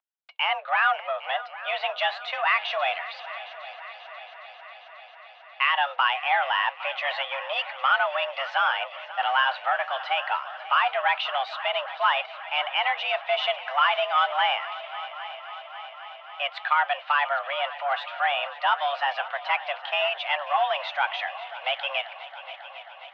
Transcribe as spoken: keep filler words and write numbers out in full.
and ground movement using just two actuators. Atom by Airlab features a unique monowing design that allows vertical takeoff, bidirectional spinning flight, and energy-efficient gliding on land. Its carbon fiber reinforced frame doubles as a protective cage and rolling structure, making it